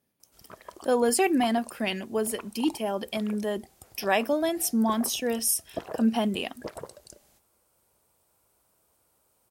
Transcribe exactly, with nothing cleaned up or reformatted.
The Lizard Man of Krynn was detailed in the Dragonlance Monstrous Compendium.